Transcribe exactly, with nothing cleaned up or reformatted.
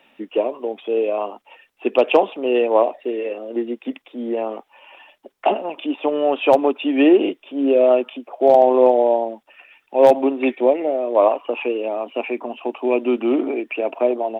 lucarne. Donc c'est euh, c'est pas de chance, mais voilà, c'est euh, les équipes qui euh, qui sont surmotivées, qui euh, qui croient en leur en leurs bonnes étoiles. Euh, voilà, ça fait euh, ça fait qu'on se retrouve à deux deux et puis après ben, on a